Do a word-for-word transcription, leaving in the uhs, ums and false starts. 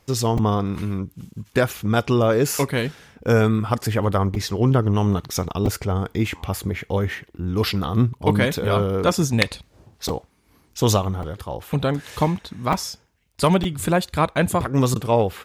Saison mal ein Death Metaler ist. Okay. Ähm, hat sich aber da ein bisschen runtergenommen und hat gesagt, alles klar, ich passe mich euch Luschen an. Und, okay, ja, äh, das ist nett. So, so Sachen hat er drauf. Und dann kommt was? Sollen wir die vielleicht gerade einfach... Packen wir sie drauf.